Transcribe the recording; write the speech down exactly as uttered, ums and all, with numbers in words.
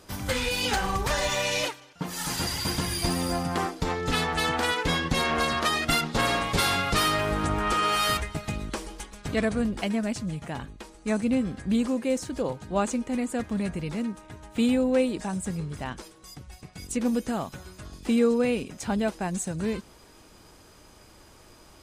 여러분 안녕하십니까? 여기는 미국의 수도 워싱턴에서 보내드리는 브이오에이 방송입니다. 지금부터 브이오에이 저녁 방송을